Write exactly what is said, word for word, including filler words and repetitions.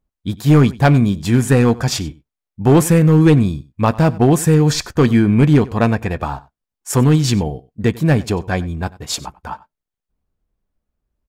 勢い民に重税を課し、暴政の上にまた暴政を敷くという無理を取らなければ、その維持もできない状態になってしまった。